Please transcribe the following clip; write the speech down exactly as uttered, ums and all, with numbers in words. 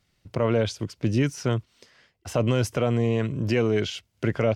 отправляешься в экспедицию. С одной стороны, делаешь прекрасную